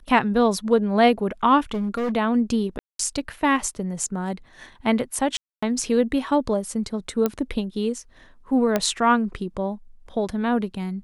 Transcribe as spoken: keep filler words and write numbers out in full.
Cap'n Bill's wooden leg would often go down deep and stick fast in this mud, and at such times he would be helpless until two of the Pinkies, who were a strong people, pulled him out again.